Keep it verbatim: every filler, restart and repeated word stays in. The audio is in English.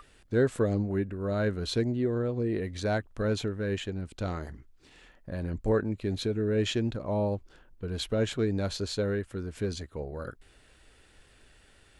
Therefrom, we derive a singularly exact preservation of time, an important consideration to all, but especially necessary for the physical work.